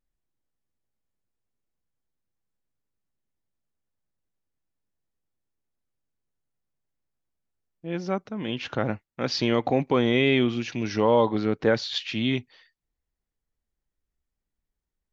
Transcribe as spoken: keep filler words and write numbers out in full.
Exatamente, cara. Assim, eu acompanhei os últimos jogos, eu até assisti.